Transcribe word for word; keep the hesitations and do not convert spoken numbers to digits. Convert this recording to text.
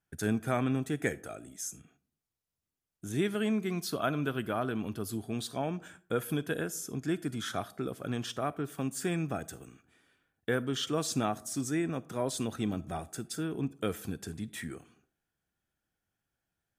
drin kamen und ihr Geld daließen. Severin ging zu einem der Regale im Untersuchungsraum, öffnete es und legte die Schachtel auf einen Stapel von zehn weiteren. Er beschloss nachzusehen, ob draußen noch jemand wartete, und öffnete die Tür.